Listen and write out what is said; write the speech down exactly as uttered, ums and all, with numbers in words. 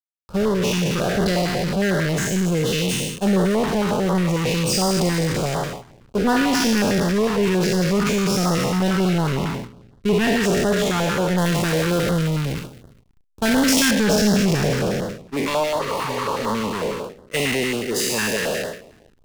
Coalition for Epidemic Preparedness in WISH, and the World Health Organization Solidarity Club. The Prime Minister met with world leaders in a virtual summit on Monday morning. The event is a pledge drive organized by the European Union. Prime Minister Justin Trudeau. We all ending this pandemic.